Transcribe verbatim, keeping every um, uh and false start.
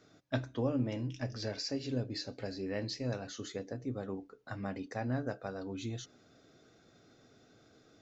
Actualment exerceix la vicepresidència de la Societat Iberoamericana de Pedagogia Social.